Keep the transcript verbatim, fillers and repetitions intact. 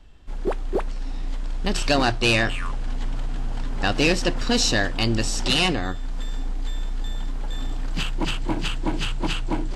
Let's go up there. Now there's the pusher and the scanner.